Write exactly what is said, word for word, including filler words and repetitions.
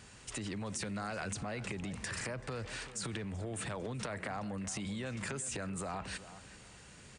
Richtig emotional, als Maike die Treppe zu dem Hof herunterkam und sie ihren Christian sah.